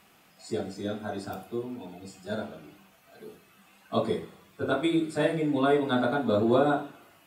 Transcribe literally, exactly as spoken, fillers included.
siang-siang hari Sabtu ngomongin sejarah lagi. Aduh. Oke, tetapi saya ingin mulai mengatakan bahwa